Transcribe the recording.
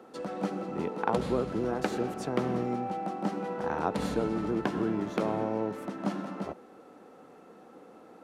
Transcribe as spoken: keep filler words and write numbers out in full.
The hourglass of time, absolute resolve.